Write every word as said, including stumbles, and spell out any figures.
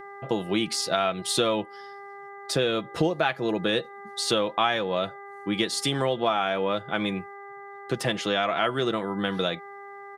couple of weeks. Um, so to pull it back a little bit, so Iowa, we get steamrolled by Iowa. I mean, potentially. I, don't, I really don't remember that